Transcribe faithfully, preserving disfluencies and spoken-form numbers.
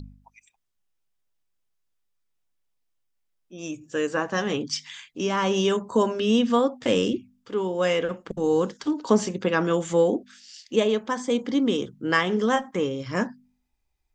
Isso, exatamente. E aí eu comi e voltei pro aeroporto, consegui pegar meu voo. E aí eu passei primeiro na Inglaterra,